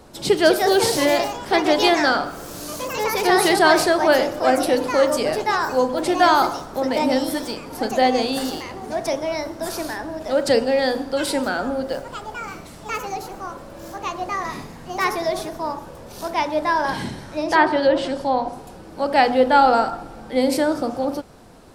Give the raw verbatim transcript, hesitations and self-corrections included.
吃着素食，看着电脑，跟学校社会完全脱节。我不知道我每天自己存在的意义。我整个人都是麻木的。我整个人都是麻木的。大学的时候，我感觉到了。大学的时候，我感觉到了。大学的时候，我感觉到了人生和工作。